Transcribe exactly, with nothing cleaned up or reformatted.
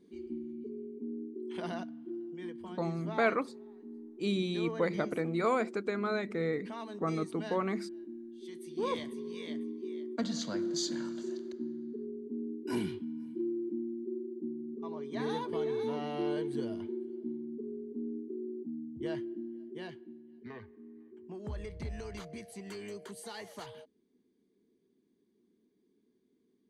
con perros y pues aprendió este tema de que cuando tú pones I just like the sound of it. I'm a yeah, vibes, yeah. Yeah, yeah. Yeah. Mo wọlé dé lórí beat lyrical cipher.